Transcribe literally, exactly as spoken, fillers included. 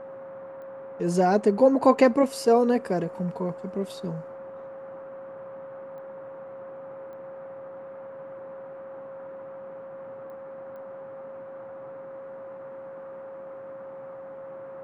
Exato, é como qualquer profissão, né, cara? Como qualquer profissão.